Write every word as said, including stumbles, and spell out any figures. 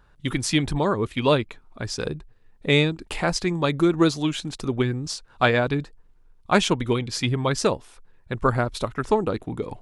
You can see him tomorrow if you like, I said, and, casting my good resolutions to the winds, I added, I shall be going to see him myself, and perhaps Doctor Thorndyke will go.